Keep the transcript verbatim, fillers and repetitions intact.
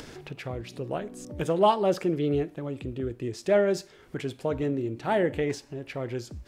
to charge the lights. It's a lot less convenient than what you can do with the Asteras, which is plug in the entire case and it charges